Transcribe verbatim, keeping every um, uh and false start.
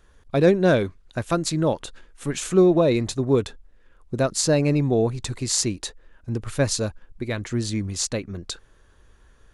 "I don't know. I fancy not, for it flew away into the wood." Without saying any more, he took his seat, and the Professor began to resume his statement.